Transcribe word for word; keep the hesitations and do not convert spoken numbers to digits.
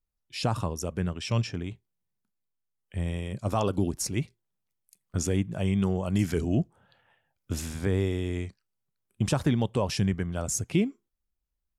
שחר, זה הבן הראשון שלי, עבר לגור אצלי, אז היינו אני והוא, והמשכתי ללמוד תואר שני במנהל עסקים,